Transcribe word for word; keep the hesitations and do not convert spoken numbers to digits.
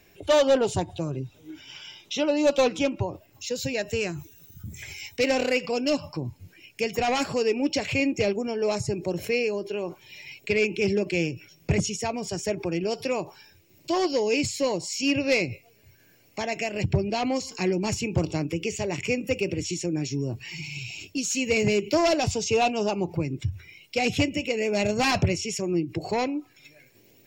todos los actores. Yo lo digo todo el tiempo, yo soy atea, pero reconozco que el trabajo de mucha gente, algunos lo hacen por fe, otros creen que es lo que precisamos hacer por el otro, todo eso sirve para que respondamos a lo más importante, que es a la gente que precisa una ayuda. Y si desde toda la sociedad nos damos cuenta que hay gente que de verdad precisa un empujón,